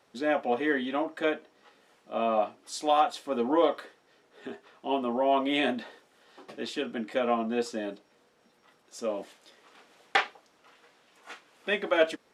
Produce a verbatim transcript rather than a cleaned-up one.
Example here, you don't cut uh, slots for the rook on the wrong end. They should have been cut on this end. So think about your